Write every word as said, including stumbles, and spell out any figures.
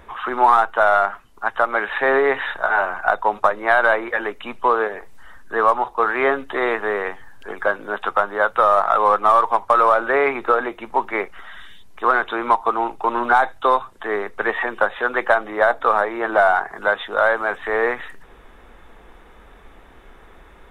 fuimos hasta hasta Mercedes a, a acompañar ahí al equipo de, de Vamos Corrientes, de, de nuestro candidato a, a gobernador Juan Pablo Valdés y todo el equipo que, que bueno, estuvimos con un con un acto de presentación de candidatos ahí en la en la ciudad de Mercedes.